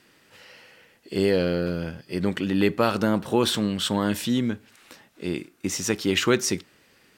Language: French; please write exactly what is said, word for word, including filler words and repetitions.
Et, euh, et donc les parts d'impro sont, sont infimes. Et, et c'est ça qui est chouette, c'est que